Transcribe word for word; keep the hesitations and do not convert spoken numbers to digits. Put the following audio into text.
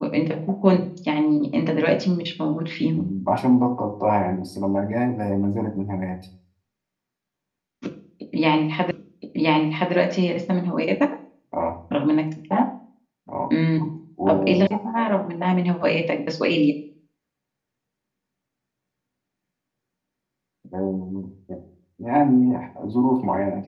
وأنت كنت يعني أنت دلوقتي مش موجود فيهم؟ عشان بطلتها يعني، بس لما رجعت ما زالت من هواياتي. يعني لحد يعني لحد دلوقتي هي لسه من هواياتك اه. رغم إنك سبتها؟ اه. امم. طب إيه اللي و... خلاها رغم إنها من هواياتك ده سؤالي يعني. يعني ظروف معينة